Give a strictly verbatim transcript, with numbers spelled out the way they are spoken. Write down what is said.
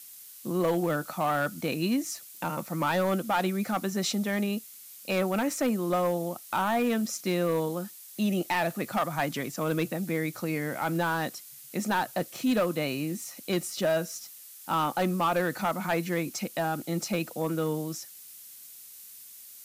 lower carb days uh, for my own body recomposition journey. And when I say low, I am still eating adequate carbohydrates. So I want to make that very clear. I'm not, it's not a keto days. It's just uh, a moderate carbohydrate t- um, intake on those